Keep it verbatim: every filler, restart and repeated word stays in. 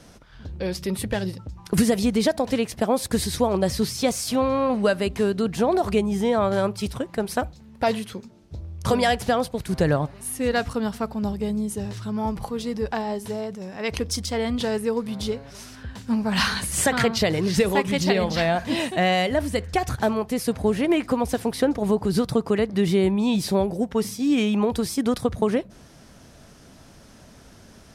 Euh, c'était une super idée. Vous aviez déjà tenté l'expérience, que ce soit en association ou avec euh, d'autres gens, d'organiser un, un petit truc comme ça ? Pas du tout. Première expérience pour tout alors ? C'est la première fois qu'on organise vraiment un projet de A à Z, euh, avec le petit challenge à zéro budget. Donc voilà. Sacré un... challenge, zéro Sacré budget challenge. En vrai. Hein. euh, là, vous êtes quatre à monter ce projet, mais comment ça fonctionne pour vos autres collègues de G M I ? Ils sont en groupe aussi et ils montent aussi d'autres projets ?